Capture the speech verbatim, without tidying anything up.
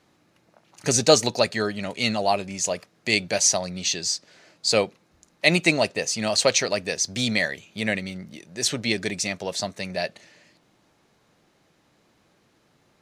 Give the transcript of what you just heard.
because it does look like you're, you know, in a lot of these like big best-selling niches. So anything like this, you know, a sweatshirt like this, Be Merry, you know what I mean? This would be a good example of something that